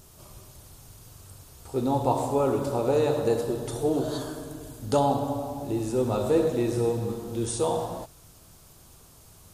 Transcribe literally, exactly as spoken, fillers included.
prenant parfois le travers d'être trop dans les hommes, avec les hommes de sang,